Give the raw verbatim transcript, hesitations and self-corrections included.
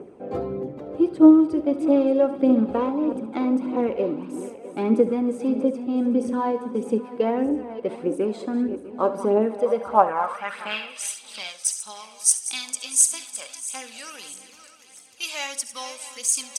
He told the tale of the invalid and her illness, and then seated him beside the sick girl. The physician observed the color of her face, felt pulse, and inspected her urine. He heard both the symptoms